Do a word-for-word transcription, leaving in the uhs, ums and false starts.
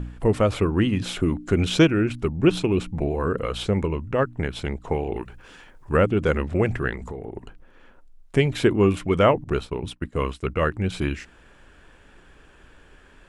Professor Rees, who considers the bristleless boar a symbol of darkness and cold, rather than of winter and cold, thinks it was without bristles because the darkness is